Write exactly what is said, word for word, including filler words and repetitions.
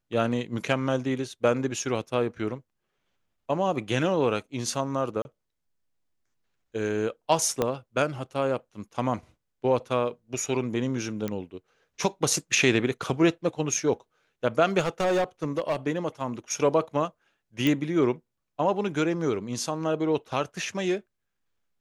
Yani mükemmel değiliz. Ben de bir sürü hata yapıyorum. Ama abi genel olarak insanlarda e, asla ben hata yaptım. Tamam. Bu hata, bu sorun benim yüzümden oldu. Çok basit bir şeyde bile kabul etme konusu yok. Ya ben bir hata yaptığımda ah benim hatamdı kusura bakma diyebiliyorum. Ama bunu göremiyorum. İnsanlar böyle o tartışmayı